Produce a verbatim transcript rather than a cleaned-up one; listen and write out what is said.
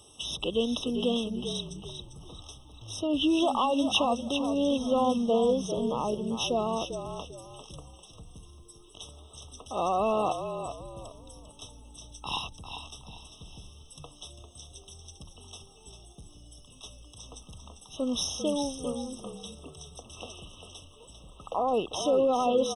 Just get in some games. So here's the item shop. There is zombies in the item shop. Uh, some silver. Alright, so guys,